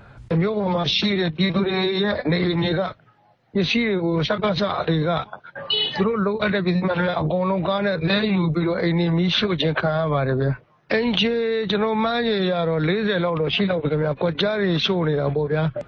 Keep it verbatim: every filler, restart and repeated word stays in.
The new machine, people, Nega, you see, Sakasa, through look at the business of Gonogana, there you below any Misho Jenka, whatever. And Jano Maya or Laser Lord, she knows the Kojari showing about